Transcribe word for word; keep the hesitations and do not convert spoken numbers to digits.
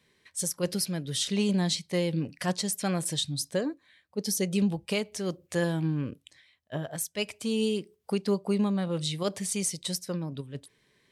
с което сме дошли, нашите качества на същността, които са един букет от а, а, аспекти, които ако имаме в живота си, се чувстваме удовлетворени.